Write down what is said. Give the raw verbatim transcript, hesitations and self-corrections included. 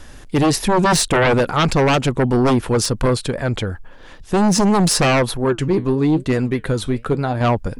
It is through this door that ontological belief was supposed to enter. Things in themselves were to be believed in because we could not help it.